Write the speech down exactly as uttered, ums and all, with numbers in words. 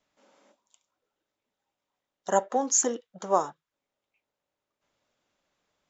рапунцель два